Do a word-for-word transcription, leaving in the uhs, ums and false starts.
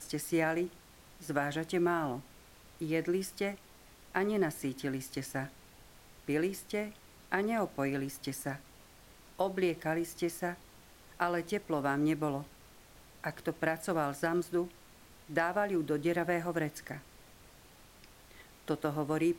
Ste siali, zvážate málo. Jedli ste a nenasítili ste sa. Pili ste a neopojili ste sa. Obliekali ste sa, ale teplo vám nebolo. A kto pracoval za mzdu, dával ju do deravého vrecka. Toto hovorí